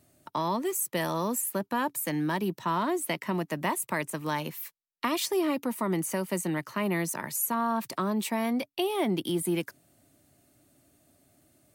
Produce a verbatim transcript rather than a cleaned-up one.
All the spills, slip-ups, and muddy paws that come with the best parts of life. Ashley high-performance sofas and recliners are soft, on-trend, and easy to clean.